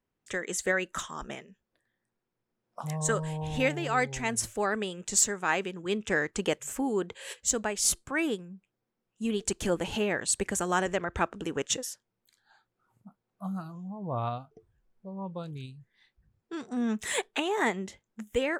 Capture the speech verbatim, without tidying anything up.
is very common. Oh. So here they are transforming to survive in winter to get food. So by spring, you need to kill the hares because a lot of them are probably witches. Ah, wawa. Wawa bunny. Mm-mm. And their